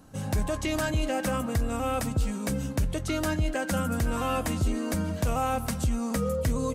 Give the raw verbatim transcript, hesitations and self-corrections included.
You're touching money that I'm in love with you. You're touching money that I'm in love with you. Love with you. You